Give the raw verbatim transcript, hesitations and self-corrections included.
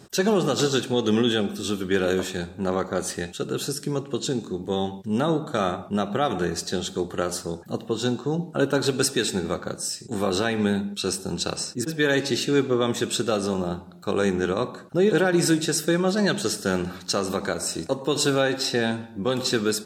Czego można życzyć młodym ludziom, którzy wybierają się na wakacje? Przede wszystkim odpoczynku, bo nauka naprawdę jest ciężką pracą. Odpoczynku, ale także bezpiecznych wakacji. Uważajmy przez ten czas. I zbierajcie siły, bo wam się przydadzą na kolejny rok. No i realizujcie swoje marzenia przez ten czas wakacji. Odpoczywajcie, bądźcie bezpieczni.